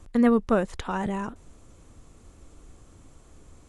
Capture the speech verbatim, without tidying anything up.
and they were both tired out.